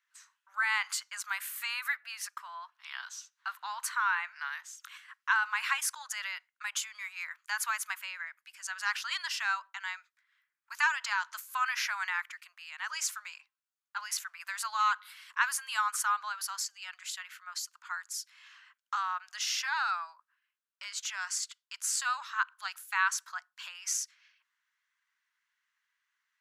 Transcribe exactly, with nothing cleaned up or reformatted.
Rent is my favorite musical yes. of all time. Nice. Uh, my high school did it my junior year. That's why it's my favorite, because I was actually in the show, and I'm, without a doubt, the funnest show an actor can be in, at least for me. At least for me. There's a lot. I was in the ensemble. I was also the understudy for most of the parts. Um, the show is just, it's so hot, like fast play- pace.